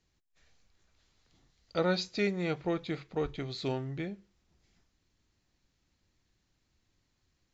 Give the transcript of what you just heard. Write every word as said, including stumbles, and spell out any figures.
растения против против зомби